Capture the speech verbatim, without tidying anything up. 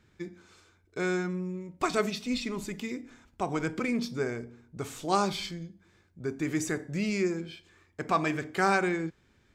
Um, pá, já viste isto e não sei o quê. Pá, bué da prints da, da Flash, da T V sete Dias, é pá, meio da cara.